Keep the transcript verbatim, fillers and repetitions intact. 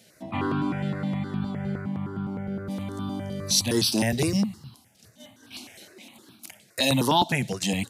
Stay standing. And of all people, Jake,